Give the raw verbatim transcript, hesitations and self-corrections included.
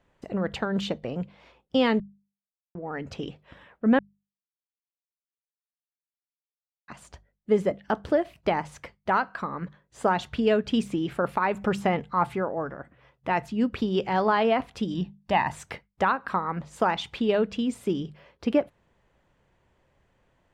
and return shipping and warranty. Remember, visit upliftdesk.com slash POTC for five percent off your order. That's U-P-L-I-F-T desk.com slash P-O-T-C to get